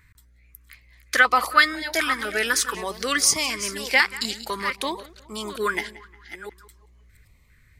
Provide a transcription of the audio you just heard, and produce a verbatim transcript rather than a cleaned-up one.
Trabajó en telenovelas como Dulce enemiga y Como tú, ninguna.